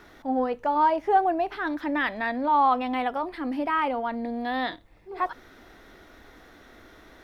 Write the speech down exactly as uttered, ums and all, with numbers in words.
โอ้ยก้อยเครื่องมันไม่พังขนาดนั้นหรอกยังไงเราก็ต้องทำให้ได้เดี๋ยววันนึงอะถ้า